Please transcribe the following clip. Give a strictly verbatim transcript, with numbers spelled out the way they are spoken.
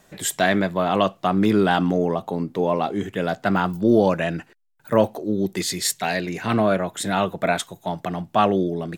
emme voi aloittaa millään muulla kuin tuolla yhdellä tämän vuoden rock-uutisista, eli Hanoi Rocksin alkuperäiskokoonpanon paluulla,